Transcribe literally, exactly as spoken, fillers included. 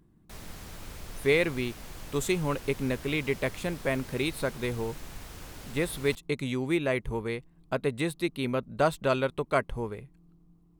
ਫਿਰ ਵੀ, ਤੁਸੀਂ ਹੁਣ ਇੱਕ ਨਕਲੀ ਡਿਟੈਕਸ਼ਨ ਪੈਨ ਖਰੀਦ ਸਕਦੇ ਹੋ ਜਿਸ ਵਿੱਚ ਇੱਕ ਯੂ ਵੀ ਲਾਈਟ ਹੋਵੇ ਅਤੇ ਜਿਸ ਦੀ ਕੀਮਤ ਦਸ ਡਾਲਰ ਤੋਂ ਘੱਟ ਹੋਵੇ।